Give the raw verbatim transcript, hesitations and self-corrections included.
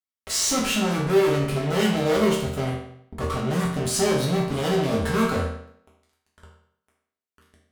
exceptional ability to enable others to think, but can lock themselves into the enemy and conquer.